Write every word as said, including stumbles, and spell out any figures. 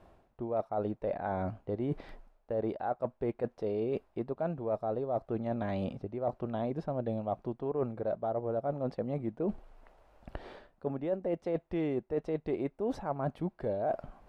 dua kali T A. Jadi dari A ke B ke C itu kan dua kali waktunya naik. Jadi waktu naik itu sama dengan waktu turun. Gerak parabola kan konsepnya gitu. Kemudian T C D. T C D itu sama juga.